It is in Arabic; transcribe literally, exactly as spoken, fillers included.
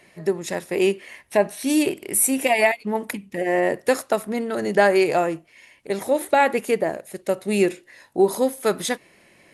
ومش عارفه ايه. ففي سيكه يعني ممكن ت- تخطف منه ان ده اي اي. الخوف بعد كده في التطوير، وخوف بشكل